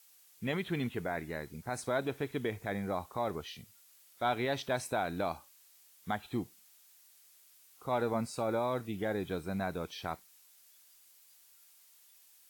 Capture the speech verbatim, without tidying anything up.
نمیتونیم که برگردیم، پس باید به فکر بهترین راهکار باشیم. بقیهش دست الله. مکتوب. کاروان سالار دیگر اجازه نداد شب.